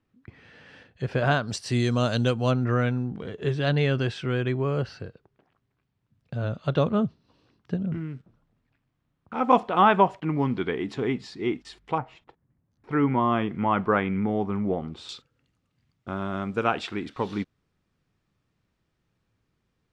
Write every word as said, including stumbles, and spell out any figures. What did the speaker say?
if it happens to you, you might end up wondering, is any of this really worth it? Uh, I don't know. Don't know. Mm. I've often I've often wondered it. It's it's it's flashed through my, my brain more than once um, that actually it's probably